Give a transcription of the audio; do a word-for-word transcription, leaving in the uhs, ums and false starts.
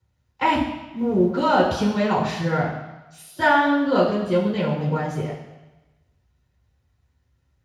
哎，五个评委老师，三个跟节目内容没关系。